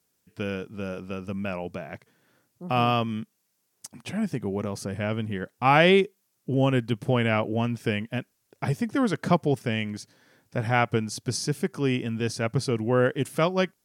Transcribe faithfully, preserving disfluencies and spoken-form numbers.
the the the the metal back. Mm-hmm. Um, I'm trying to think of what else I have in here. I wanted to point out one thing, and I think there was a couple things that happened specifically in this episode where it felt like